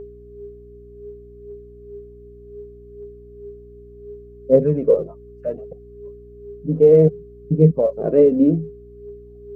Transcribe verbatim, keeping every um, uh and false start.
E re di cosa? Cioè, di che, di che cosa? Re di?